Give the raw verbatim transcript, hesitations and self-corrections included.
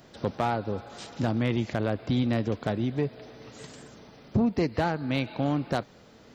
Episcopado da América Latina e do Caribe, pude dar-me conta